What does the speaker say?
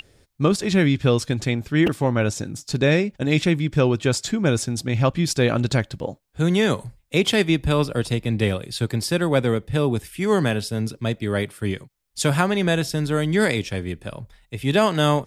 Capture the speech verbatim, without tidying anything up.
Most H I V pills contain three or four medicines. Today, an H I V pill with just two medicines may help you stay undetectable. Who knew? H I V pills are taken daily, so consider whether a pill with fewer medicines might be right for you. So how many medicines are in your H I V pill? If you don't know,